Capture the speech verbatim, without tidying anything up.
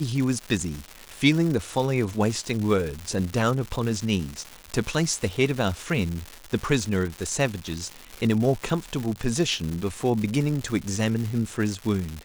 He was busy, feeling the folly of wasting words, and down upon his knees, to place the head of our friend, the prisoner of the savages, in a more comfortable position before beginning to examine him for his wound.